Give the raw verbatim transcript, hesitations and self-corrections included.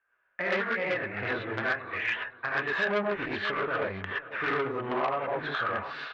Every end has vanished, and eternity is proclaimed through the blood of Jesus Christ.